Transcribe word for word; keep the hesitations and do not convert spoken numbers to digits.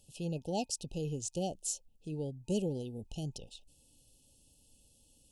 If he neglects to pay his debts, he will bitterly repent it.